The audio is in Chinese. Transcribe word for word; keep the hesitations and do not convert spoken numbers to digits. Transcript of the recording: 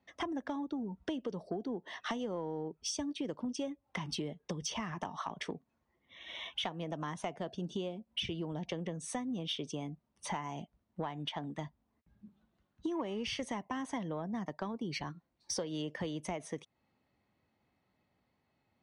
它们的高度、背部的弧度，还有相距的空间，感觉都恰到好处。上面的马赛克拼贴是用了整整三年时间才完成的。因为是在巴塞罗那的高地上，所以可以再次